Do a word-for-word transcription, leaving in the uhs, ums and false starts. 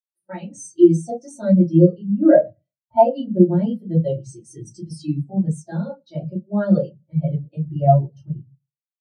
Franks is set to sign a deal in Europe, paving the way for the thirty-sixers to pursue former star Jacob Wiley ahead of N B L twenty